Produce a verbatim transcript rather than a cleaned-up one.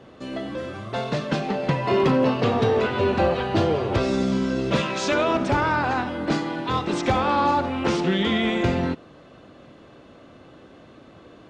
So tired of this garden green.